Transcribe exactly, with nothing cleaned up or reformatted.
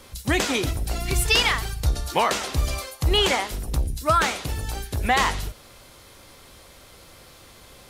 Ricky. Christina. Mark. Nita. Ryan. Matt.